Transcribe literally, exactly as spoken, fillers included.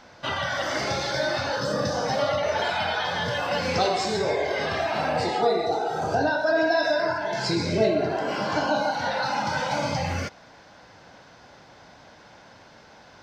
five zero. cinquanta. Wala pa rin lang. cinquanta.